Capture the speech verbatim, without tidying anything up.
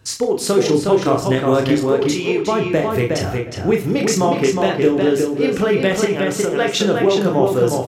Sports Social Sports Podcast, Podcast Network is brought to you by BetVictor, with mixed market bet builders, in-play betting and a selection of welcome offers.